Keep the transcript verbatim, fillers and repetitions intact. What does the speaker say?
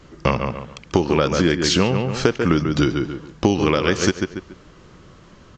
un. Pour la direction, faites le deux. Pour la réception...